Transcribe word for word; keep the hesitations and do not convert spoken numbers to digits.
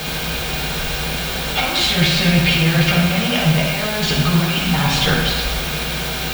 Posters soon appeared from many of the era's great masters.